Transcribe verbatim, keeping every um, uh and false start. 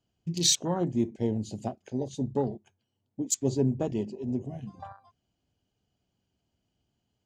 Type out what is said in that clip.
He described the appearance of that colossal bulk which was embedded in the ground.